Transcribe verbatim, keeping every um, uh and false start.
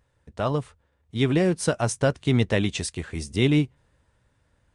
металлов являются остатки металлических изделий,